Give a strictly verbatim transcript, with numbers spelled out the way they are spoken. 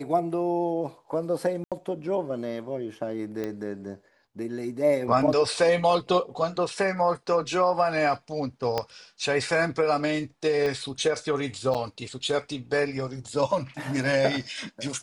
quando, quando sei molto giovane poi hai de, de, de, delle idee un po'... Quando sei molto, quando sei molto giovane, appunto, c'hai sempre la mente su certi orizzonti, su certi belli orizzonti, direi,